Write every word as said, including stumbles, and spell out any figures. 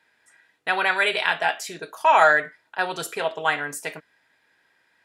Now when I'm ready to add that to the card, I will just peel up the liner and stick them.